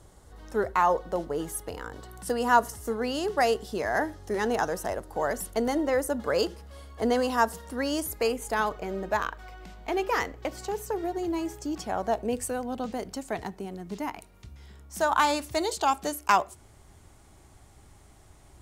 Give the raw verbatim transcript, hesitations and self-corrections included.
throughout the waistband. So we have three right here, three on the other side, of course, and then there's a break, and then we have three spaced out in the back. And again, it's just a really nice detail that makes it a little bit different at the end of the day. So I finished off this outfit.